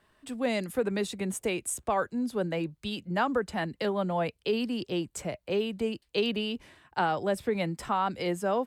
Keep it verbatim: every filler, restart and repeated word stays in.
Win for the Michigan State Spartans when they beat number ten Illinois eighty-eight to eighty. Uh, let's bring in Tom Izzo